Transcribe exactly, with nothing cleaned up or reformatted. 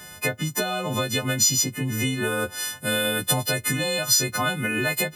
capitale, on va dire, même si c'est une ville euh, tentaculaire, c'est quand même la capitale.